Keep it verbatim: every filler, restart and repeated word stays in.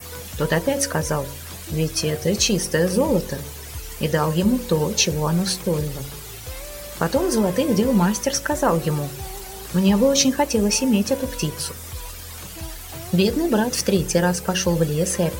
Тот опять сказал: «Ведь это чистое золото», и дал ему то, чего оно стоило. Потом золотых дел мастер сказал ему: «Мне бы очень хотелось иметь эту птицу». Бедный брат в третий раз пошел в лес и